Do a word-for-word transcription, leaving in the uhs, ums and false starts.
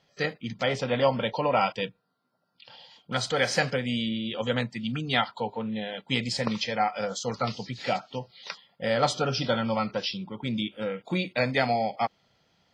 Il Paese delle Ombre Colorate, una storia sempre di, ovviamente di Mignacco, con, eh, qui a Disegni c'era eh, soltanto Piccato, eh, la storia è uscita nel novantacinque, quindi eh, qui andiamo a